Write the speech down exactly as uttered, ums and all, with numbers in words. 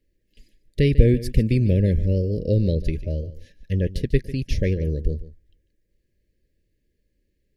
Dayboats can be monohull or multi-hull and are typically trailerable.